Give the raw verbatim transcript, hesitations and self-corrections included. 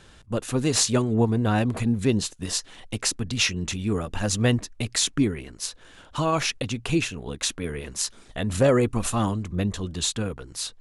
But for this young woman, I am convinced this expedition to Europe has meant experience, harsh educational experience, and very profound mental disturbance.